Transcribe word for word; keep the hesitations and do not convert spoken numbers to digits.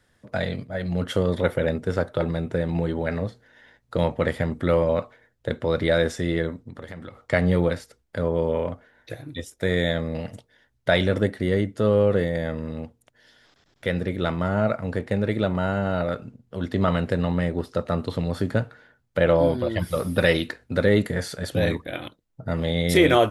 Hay, hay muchos referentes actualmente muy buenos, como por ejemplo, te podría decir, por ejemplo, Kanye West o Ya. este mm, Tyler, the Creator, em, Kendrick Lamar, aunque Kendrick Lamar últimamente no me gusta tanto su música, pero por Mm, ejemplo, Drake, Drake es, es muy bueno. Drake, ah. A Sí, mí, no,